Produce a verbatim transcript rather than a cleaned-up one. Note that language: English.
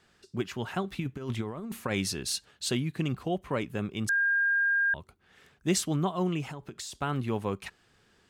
which will help you build your own phrases so you can incorporate them into dialogue. This will not only help expand your vocabulary,